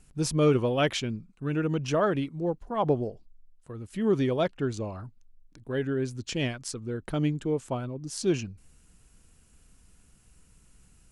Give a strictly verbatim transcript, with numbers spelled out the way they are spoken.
This mode of election rendered a majority more probable, for the fewer the electors are, the greater is the chance of their coming to a final decision.